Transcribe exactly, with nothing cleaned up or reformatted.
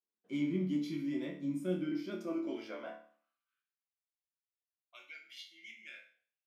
evrim geçirdiğine, insana dönüşüne tanık olacağım he. Aga bir şey diyeyim mi?